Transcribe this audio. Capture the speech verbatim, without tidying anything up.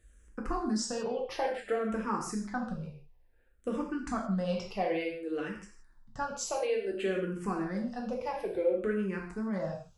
Upon this they all trudged round the house in company, the Hottentot maid carrying the light, Tant Sunny and the German following, and the Kaffir girl bringing up the rear.